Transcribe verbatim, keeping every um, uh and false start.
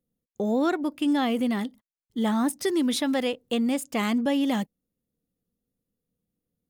Over booking ആയതിനാൽ last നിമിഷം വരെ എന്നെ സ്റ്റാൻഡ് ബൈയിൽ ആക്കി.